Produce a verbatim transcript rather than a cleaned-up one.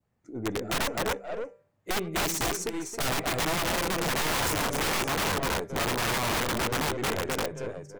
गेले. अरे एक बेसिक साईट